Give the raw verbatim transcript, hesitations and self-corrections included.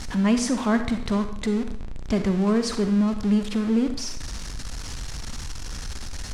Am I so hard to talk to that the words will not leave your lips?